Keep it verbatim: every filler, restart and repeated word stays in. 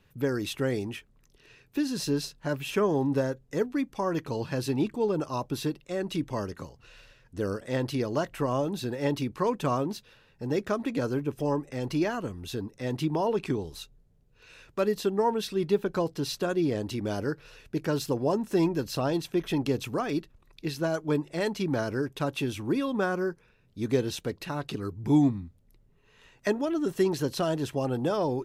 Very strange. Physicists have shown that every particle has an equal and opposite antiparticle. There are anti-electrons and antiprotons, and they come together to form antiatoms and antimolecules. But it's enormously difficult to study antimatter because the one thing that science fiction gets right is that when antimatter touches real matter, you get a spectacular boom. And one of the things that scientists want to know